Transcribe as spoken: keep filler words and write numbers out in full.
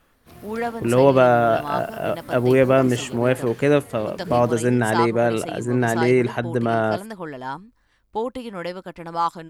والروَد واللي هو سليم بقى واللي معاك أ- أ- விண்ணப்பத்தை ابويا بقى பூர்த்தி مش موافق செய்துள்ளனர். وكده، இத்தகைய فبقعد ازن முறையில் عليه بقى، சாகுபடி செய்யும் ازن عليه விவசாயிகள் لحد ما. முறையில் கலந்து கொள்ளலாம். போட்டியின் நுழைவு கட்டணமாக